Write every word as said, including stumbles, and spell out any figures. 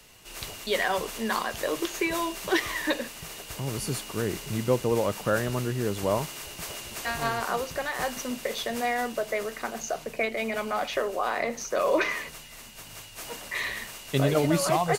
you know, not build a seal. Oh, this is great. You built a little aquarium under here as well? Uh, I was gonna add some fish in there, but they were kind of suffocating, and I'm not sure why, so... And but, you know, you we know, saw I, this